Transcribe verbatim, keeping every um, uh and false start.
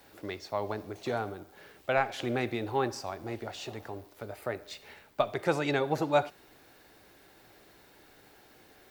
for me, so I went with German. But actually, maybe in hindsight, maybe I should have gone for the French. But because, you know, it wasn't working.